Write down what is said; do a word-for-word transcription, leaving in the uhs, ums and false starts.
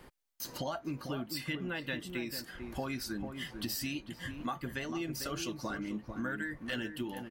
Its plot includes hidden identities, poison, deceit, Machiavellian social climbing, murder, and a duel.